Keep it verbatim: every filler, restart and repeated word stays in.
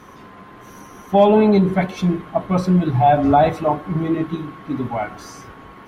Following infection, a person will have lifelong immunity to the virus.